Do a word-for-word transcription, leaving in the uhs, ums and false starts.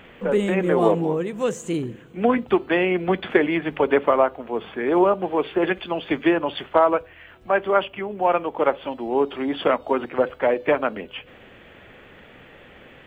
Bem, bem meu, meu amor. amor. E você? Muito bem, muito feliz em poder falar com você. Eu amo você, a gente não se vê, não se fala, mas eu acho que um mora no coração do outro e isso é uma coisa que vai ficar eternamente.